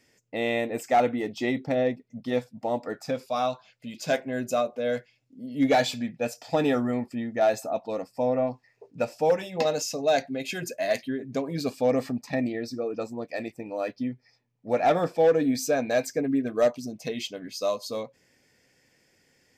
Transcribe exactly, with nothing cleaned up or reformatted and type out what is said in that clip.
and it's got to be a JPEG, GIF, bump, or TIFF file. For you tech nerds out there, you guys should be, that's plenty of room for you guys to upload a photo. The photo you want to select, make sure it's accurate. Don't use a photo from ten years ago that doesn't look anything like you. Whatever photo you send, that's going to be the representation of yourself. So